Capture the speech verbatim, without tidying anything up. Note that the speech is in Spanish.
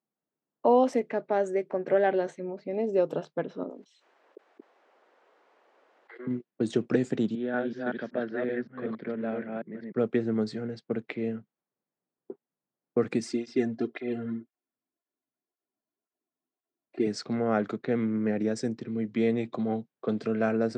o ser capaz de controlar las emociones de otras personas? Mm, Pues yo preferiría ser capaz de controlar mis propias emociones porque, porque sí siento que, mm, que es como algo que me haría sentir muy bien y como controlarlas